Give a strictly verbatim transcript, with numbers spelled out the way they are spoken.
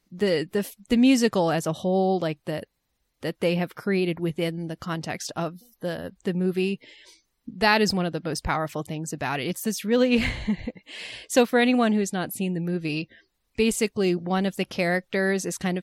the the the musical as a whole, like that that they have created within the context of the the movie, that is one of the most powerful things about it. It's this really so for anyone who's not seen the movie, basically one of the characters is kind of